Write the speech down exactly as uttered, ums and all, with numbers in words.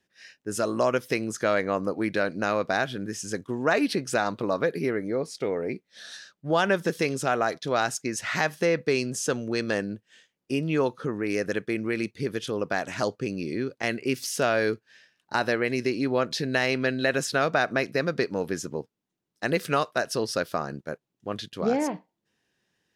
There's a lot of things going on that we don't know about, and this is a great example of it, hearing your story. One of the things I like to ask is, have there been some women in your career that have been really pivotal about helping you? And if so, are there any that you want to name and let us know about, make them a bit more visible? And if not, that's also fine, but wanted to ask. Yeah.